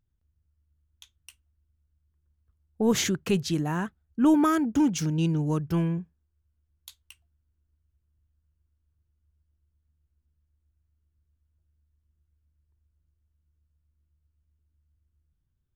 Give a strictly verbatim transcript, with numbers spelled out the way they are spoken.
Oṣù kejìlá ló máa ń dùn jù nínú ọdún.